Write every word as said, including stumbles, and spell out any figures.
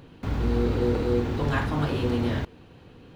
เออเออเออต้องงัดเข้ามาเองเลยเนี่ย